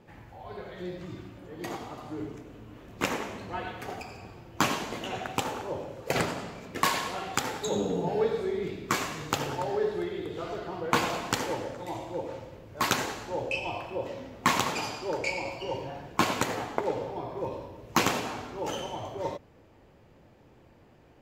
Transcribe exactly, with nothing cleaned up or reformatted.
All your energy, really up good. Right. Right. Go. Right. Go. Always ready. Always ready. The shot will come very fast. Go. Come on. Go. Go. Come on. Go. Go. Come on. Go. Go. Come on. Go. Go. Come on. Go.